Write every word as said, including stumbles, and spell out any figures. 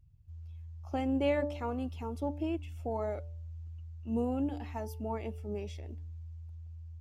Kildare County Council page for Moone has more information.